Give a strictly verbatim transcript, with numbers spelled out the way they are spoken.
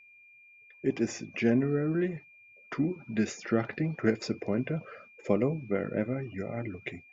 It is generally too distracting to have the pointer follow wherever you are looking.